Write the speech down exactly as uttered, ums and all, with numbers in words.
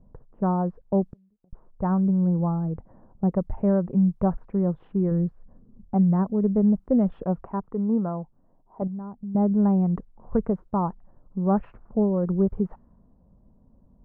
jaws opened astoundingly wide, like a pair of industrial shears, and that would have been the finish of Captain Nemo, had not Ned Land, quick as thought, rushed forward with his